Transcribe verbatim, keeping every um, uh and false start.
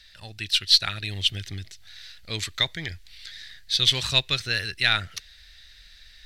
al dit soort stadions met, met overkappingen. Dus dat is wel grappig. De, ja...